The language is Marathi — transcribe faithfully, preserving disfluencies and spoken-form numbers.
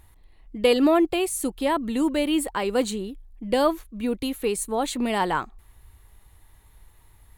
डेल माँटे सुक्या ब्लूबेरीजऐवजी डव्ह ब्युटी फेस वॉश मिळाला.